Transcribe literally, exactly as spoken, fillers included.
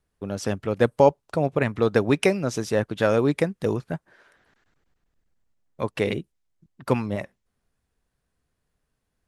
Unos ejemplos de pop, como por ejemplo The Weeknd, no sé si has escuchado The Weeknd, ¿te gusta? Ok, como me-